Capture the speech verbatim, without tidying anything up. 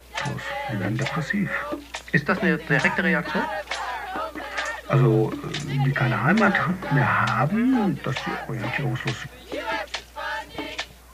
Und werden depressiv. Ist das eine direkte Reaktion? Also, die keine Heimat mehr haben, dass sie orientierungslos sind.